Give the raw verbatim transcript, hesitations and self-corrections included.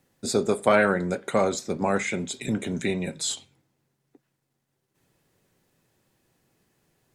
of the firing that caused the Martians inconvenience.